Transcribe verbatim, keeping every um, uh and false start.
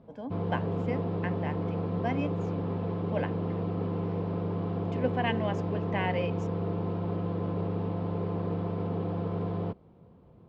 modo valzer andante variazione polacca. Ce lo faranno ascoltare